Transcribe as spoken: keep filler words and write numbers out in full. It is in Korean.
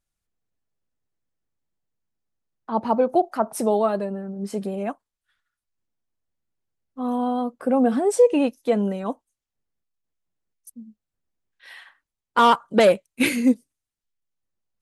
아, 밥을 꼭 같이 먹어야 되는 음식이에요? 아, 그러면 한식이겠네요? 아, 네.